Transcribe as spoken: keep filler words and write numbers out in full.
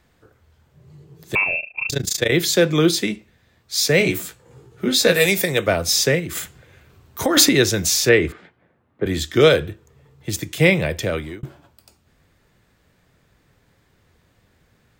Isn't safe, said Lucy. Safe? Who said anything about safe? Of course he isn't safe, but he's good. He's the king, I tell you.